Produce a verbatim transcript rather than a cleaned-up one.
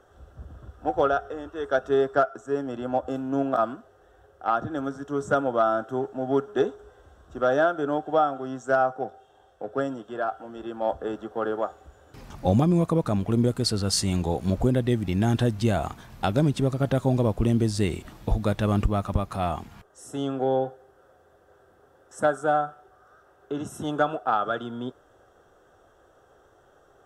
mukola enteekateeka z'emirimu ennungamu ate ne muzituusa mu bantu mu budde kibayambe n'okubanguyizaako okwenyigira mu mirimu egikolebwa. Omwami wa Kabaka mukulembera k'essaza Ssingo Mukwenda David Nantajja agambye kibakakatako nga bakulembeze okugatta abantu ba Kabaka. Ssingo saza erisingamu abalimi